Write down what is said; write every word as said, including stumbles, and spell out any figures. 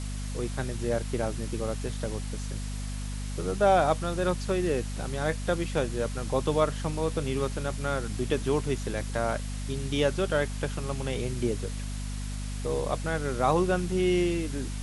ওইখানে যে আর কি রাজনীতি করার চেষ্টা করতেছে। তো দাদা আপনাদের হচ্ছে ওই যে আমি আরেকটা বিষয় যে আপনার গতবার সম্ভবত নির্বাচনে আপনার দুইটা জোট হয়েছিল, একটা ইন্ডিয়া জোট আর একটা শুনলাম মনে হয় এনডিএ জোট। তো আপনার রাহুল গান্ধী